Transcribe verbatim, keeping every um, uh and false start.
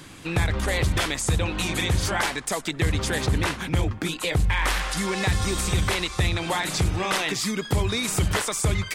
I'm not a crash dummy, so don't even try to talk your dirty trash to me. No B F I. If you are not guilty of anything, then why did you run? Cause you the police, and first I saw you